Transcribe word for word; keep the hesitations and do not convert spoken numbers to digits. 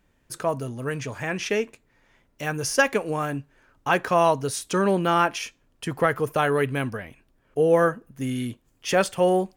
It's called the laryngeal handshake. And the second one I call the sternal notch to cricothyroid membrane, or the chest hole